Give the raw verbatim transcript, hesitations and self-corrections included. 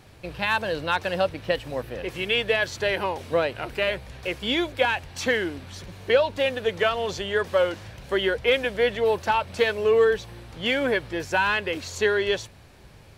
cabin is not going to help you catch more fish. If you need that, stay home. Right. Okay? If you've got tubes built into the gunnels of your boat for your individual top ten lures, you have designed a serious